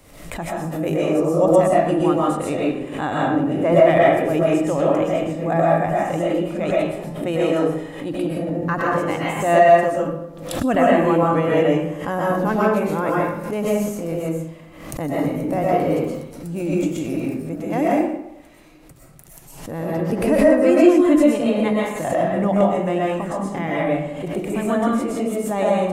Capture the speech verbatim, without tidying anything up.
custom fields or whatever you want to. Um, there's various ways to store and data in WordPress, so you can create a field, you can add it an excerpt, or whatever you want really. Um, so I'm going to write, this is an embedded YouTube video. So, because the reason I'm putting it in an excerpt, not in the main content area, is because I wanted to display